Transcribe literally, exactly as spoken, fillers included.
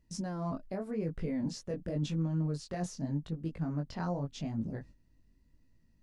now every appearance that Benjamin was destined to become a tallow chandler.